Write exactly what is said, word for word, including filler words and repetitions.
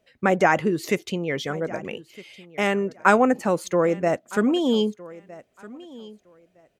my dad, who's fifteen years younger than me. And I want to tell a story that for me,